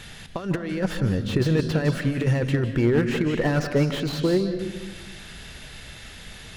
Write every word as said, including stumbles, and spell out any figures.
Andrei Yefimych, isn't it time for you to have your beer? She would ask anxiously.